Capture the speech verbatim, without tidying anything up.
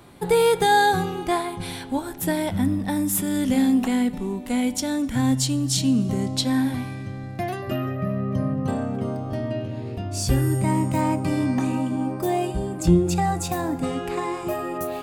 的等待，我在暗暗思量，该不该将它轻轻地摘。羞答答的玫瑰静悄悄地开，